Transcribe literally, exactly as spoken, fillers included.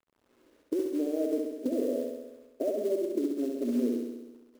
is now the chair of the Educational Committee.